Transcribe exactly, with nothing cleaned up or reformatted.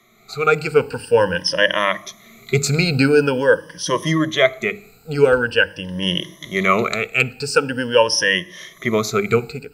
So when I give a performance, I act, it's me doing the work. So if you reject it, you are rejecting me, you know? And, and to some degree, we always say, people always say, don't take it